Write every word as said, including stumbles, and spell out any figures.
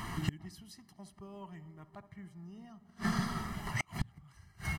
Il y a eu des soucis de transport et il n'a pas pu venir.